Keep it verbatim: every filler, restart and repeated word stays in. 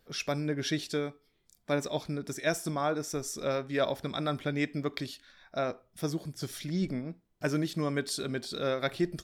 spannende Geschichte, weil es auch das erste Mal ist, dass äh, wir auf einem anderen Planeten wirklich äh, versuchen zu fliegen. Also nicht nur mit, mit äh, Raketen